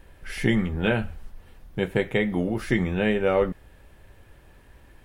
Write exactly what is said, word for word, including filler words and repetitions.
Skygne. Vi fikk en god skygne i dag.